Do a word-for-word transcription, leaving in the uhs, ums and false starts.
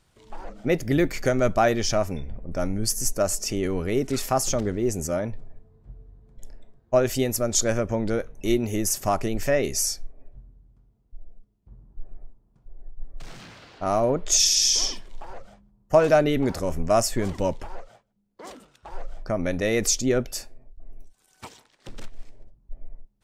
Mit Glück können wir beide schaffen. Und dann müsste es das theoretisch fast schon gewesen sein. Voll vierundzwanzig Trefferpunkte in his fucking face. Autsch. Voll daneben getroffen. Was für ein Bob. Komm, wenn der jetzt stirbt.